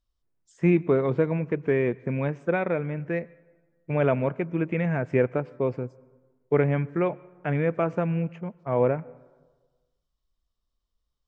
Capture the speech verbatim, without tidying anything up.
Sí, pues, o sea, como que te, te muestra realmente como el amor que tú le tienes a ciertas cosas. Por ejemplo, a mí me pasa mucho ahora